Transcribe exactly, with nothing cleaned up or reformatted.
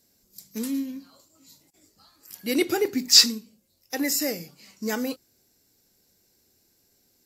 Mm. The nipa ni pitching and they say, Nyame